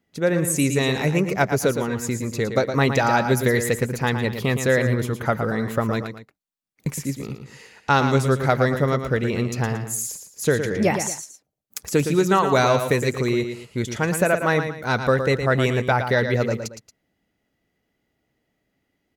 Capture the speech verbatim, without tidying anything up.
about in season, I think episode one of season two, but my dad was very sick at the time. He had cancer and he was recovering from like, excuse me, um, was recovering from a pretty intense surgery. Yes. So he was not well physically. He was trying to set up my uh, birthday party in the backyard. We had like